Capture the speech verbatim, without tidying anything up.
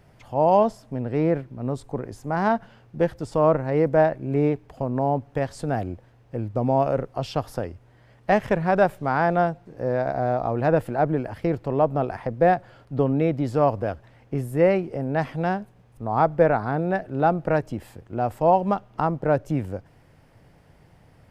اشخاص من غير ما نذكر اسمها، باختصار هيبقى لي برونوم بيرسونيل، الضمائر الشخصيه. اخر هدف معانا او الهدف اللي قبل الاخير طلابنا الاحباء دوني ديزوردر، ازاي ان احنا نعبر عن لامبراتيف، لا فورم امبراتيف.